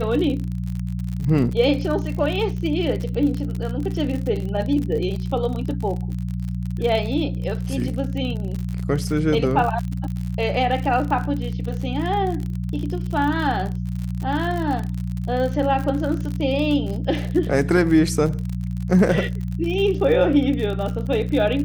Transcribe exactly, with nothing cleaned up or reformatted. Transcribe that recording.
ali. Hum. E a gente não se conhecia, tipo, a gente, eu nunca tinha visto ele na vida, e a gente falou muito pouco. E aí, eu fiquei, Sim. tipo assim... Que constrangedor. Ele falava... Era aquela papo de, tipo assim, ah, o que que tu faz? Ah, uh, sei lá, quantos anos tu tem? A entrevista. Sim, foi horrível. Nossa, foi o pior encontro